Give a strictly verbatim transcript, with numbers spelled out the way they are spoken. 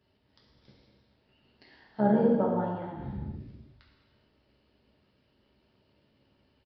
рыба моя